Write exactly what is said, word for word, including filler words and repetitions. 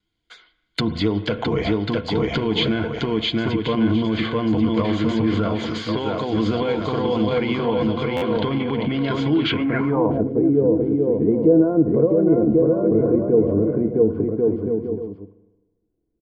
Тут дело такое, дело такое, точно, точно. Степан вновь, Степан попытался связаться. Сокол вызывает Крону, прием, прием. Кто-нибудь меня слышит? Прием, прием. Лейтенант Пронин, прохрипел, прохрипел, прохрипел.